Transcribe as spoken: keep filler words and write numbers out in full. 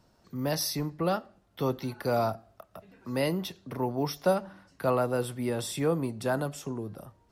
Més simple, tot i que menys robusta que la desviació mitjana absoluta.